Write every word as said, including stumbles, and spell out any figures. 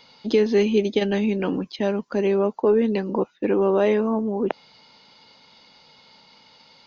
Iyo ugeze hirya no hino mu cyaro ukareba uko bene ngofero babayeho mu bukene